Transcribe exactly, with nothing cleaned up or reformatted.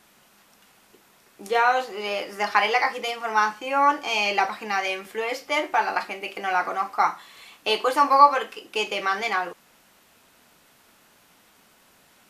Ya os eh, dejaré en la cajita de información eh, la página de Enfluester para la gente que no la conozca. Eh, cuesta un poco porque que te manden algo.